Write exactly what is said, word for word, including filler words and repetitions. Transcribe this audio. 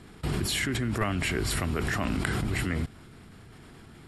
It's shooting branches from the trunk, which means